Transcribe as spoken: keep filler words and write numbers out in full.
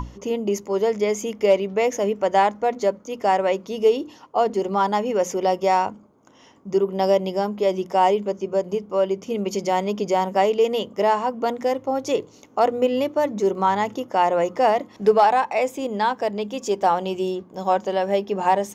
Polythene disposal जैसी carry bag सभी पदार्थ पर जब्ती कार्रवाई की गई और जुर्माना भी वसूला गया। दुर्ग नगर निगम के अधिकारी प्रतिबंधित पॉलीथीन बेचे जाने की जानकारी लेने ग्राहक बनकर पहुंचे और मिलने पर जुर्माना की कार्रवाई कर दोबारा ऐसी ना करने की चेतावनी दी। गौरतलब है कि भारत